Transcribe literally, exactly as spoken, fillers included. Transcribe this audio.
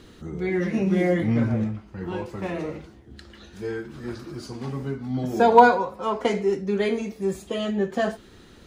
Very, very mm-hmm. good. Okay. There is, it's a little bit more. So what, okay, do they need to stand the test?